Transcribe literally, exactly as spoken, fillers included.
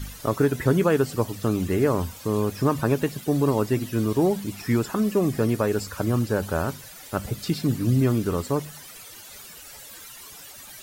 어, 그래도 변이 바이러스가 걱정인데요. 어, 중앙방역대책본부는 어제 기준으로 이 주요 삼 종 변이 바이러스 감염자가 백칠십육 명이 들어서